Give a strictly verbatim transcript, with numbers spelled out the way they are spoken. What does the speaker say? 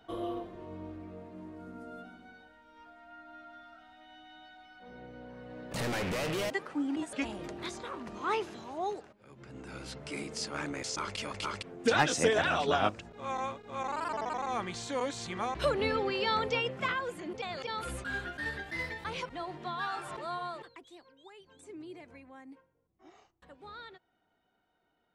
Am I dead yet? The queen is dead. That's not my fault. Open those gates so I may suck your cock. Did I say that out loud? Uh, uh, Who knew we owned eight thousand dildos? I have no balls. Oh, I can't wait to meet everyone. I wanna...